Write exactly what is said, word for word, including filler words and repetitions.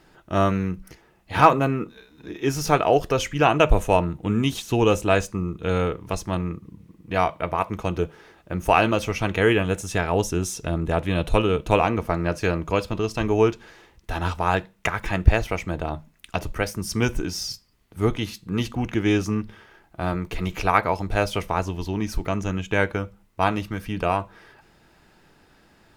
Ähm, ja, und dann ist es halt auch, dass Spieler underperformen und nicht so das leisten, äh, was man ja erwarten konnte. Ähm, vor allem, als Rashan Gary dann letztes Jahr raus ist, ähm, der hat wieder eine tolle, toll angefangen. Der hat sich ja einen Kreuzbandriss dann geholt. Danach war halt gar kein Pass-Rush mehr da. Also Preston Smith ist wirklich nicht gut gewesen. Ähm, Kenny Clark auch im Pass-Rush war sowieso nicht so ganz seine Stärke. War nicht mehr viel da.